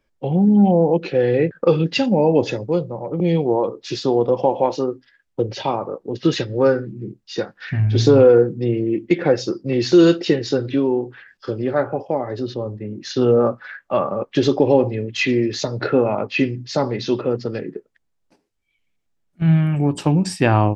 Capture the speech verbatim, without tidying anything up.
哦，OK，呃，这样哦，我想问哦，因为我其实我的画画是很差的，我是想问你一下，就嗯，是你一开始你是天生就很厉害画画，还是说你是呃，就是过后你有去上课啊，去上美术课之类的？嗯，我从小